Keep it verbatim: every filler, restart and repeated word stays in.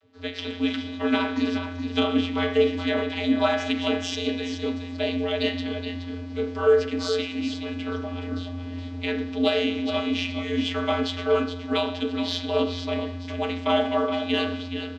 Next week, or not, because those you might think if you have a pain elastic, let's see if they still bang right into it. But birds can see these wind turbines. And the blades on these huge turbines turn relatively slow, like twenty-five R P M.